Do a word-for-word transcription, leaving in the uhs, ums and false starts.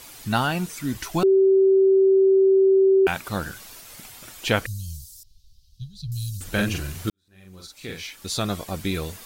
nine through twelve. Matt Carter. Chapter nine. There was a man of Benjamin whose name was Kish, the son of Abiel,